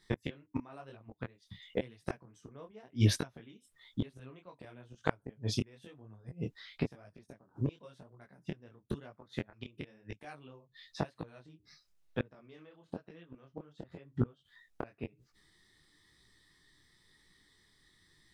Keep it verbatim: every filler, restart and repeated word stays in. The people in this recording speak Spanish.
mala de las mujeres. Él está con su novia y está feliz y es del único que habla en sus canciones y de eso y bueno, de que se va de fiesta con amigos, alguna canción de ruptura por si alguien quiere dedicarlo, ¿sabes? Cosas así. Pero también me gusta tener unos buenos ejemplos para que